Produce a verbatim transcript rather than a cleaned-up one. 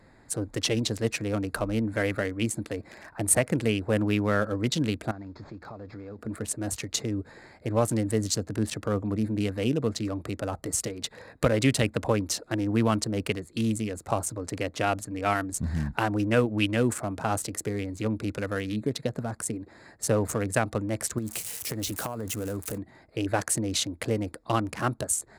So the change has literally only come in very, very recently. And secondly, when we were originally planning to see college reopen for semester two, it wasn't envisaged that the booster programme would even be available to young people at this stage. But I do take the point. I mean, we want to make it as easy as possible to get jabs in the arms. Mm-hmm. And we know we know from past experience, young people are very eager to get the vaccine. So, for example, next week, Trinity College will open a vaccination clinic on campus